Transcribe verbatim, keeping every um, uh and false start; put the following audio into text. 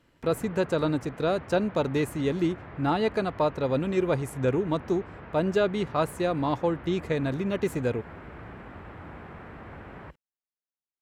ಪ್ರಸಿದ್ಧ ಚಲನಚಿತ್ರ ಚನ್ ಪರ್ದೇಸಿಯಲ್ಲಿ ನಾಯಕನ ಪಾತ್ರವನ್ನು ನಿರ್ವಹಿಸಿದರು ಮತ್ತು ಪಂಜಾಬಿ ಹಾಸ್ಯ ಮಾಹೌಲ್ ಠೀಕ್ ಹೈ ನಲ್ಲಿ ನಟಿಸಿದರು.